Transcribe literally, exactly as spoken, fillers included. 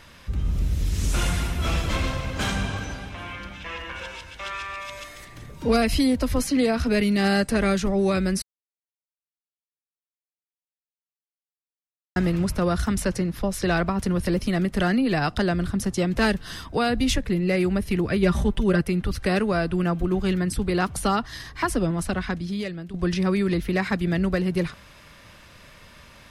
وفي تفاصيل أخبارنا، تراجع ومنسوب من مستوى خمسة فاصلة أربعة وثلاثين مترا إلى أقل من خمسة أمتار وبشكل لا يمثل أي خطورة تذكر ودون بلوغ المنسوب الأقصى، حسب ما صرح به المندوب الجهوي للفلاحة بمنوب الهدي